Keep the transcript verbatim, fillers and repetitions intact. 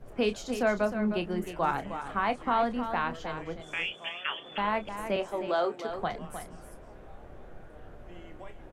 Paige DeSorbo from Giggly Squad. High quality fashion with bag. Say hello to Quince.